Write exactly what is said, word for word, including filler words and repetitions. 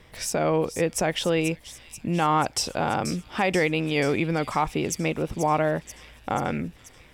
So it's actually not um, hydrating you, even though coffee is made with water. Um,